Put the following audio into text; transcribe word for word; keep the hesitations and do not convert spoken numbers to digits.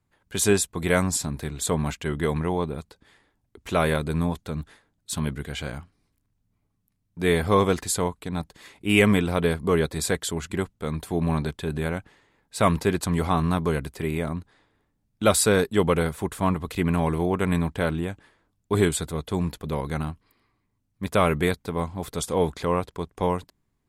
Precis på gränsen till sommarstugeområdet, Playa de Noten som vi brukar säga. Det hör väl till saken att Emil hade börjat i sexårsgruppen två månader tidigare, samtidigt som Johanna började trean. Lasse jobbade fortfarande på kriminalvården i Norrtälje och huset var tomt på dagarna. Mitt arbete var oftast avklarat på ett par